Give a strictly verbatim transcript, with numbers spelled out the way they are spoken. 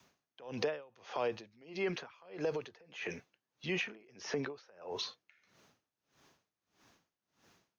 Don Dale provided medium to high level detention, usually in single cells.